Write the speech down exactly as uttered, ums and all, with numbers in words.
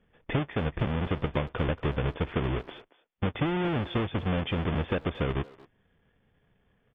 takes and opinions of the Bug Collective and its affiliates. Material and sources mentioned in this episode